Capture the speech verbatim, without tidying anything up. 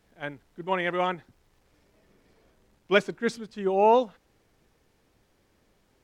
And good morning, everyone. Blessed Christmas to you all.